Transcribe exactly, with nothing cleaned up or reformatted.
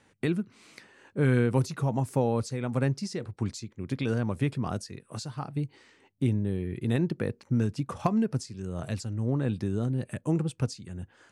elleve, øh, hvor de kommer for at tale om, hvordan de ser på politik nu. Det glæder jeg mig virkelig meget til. Og så har vi en, øh, en anden debat med de kommende partiledere, altså nogle af lederne af ungdomspartierne,